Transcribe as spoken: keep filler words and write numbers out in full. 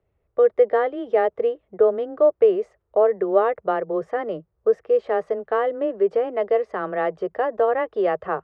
पुर्तगाली यात्री Domingo Paes और डुआर्ट बारबोसा ने उसके शासनकाल में विजयनगर साम्राज्य का दौरा किया था।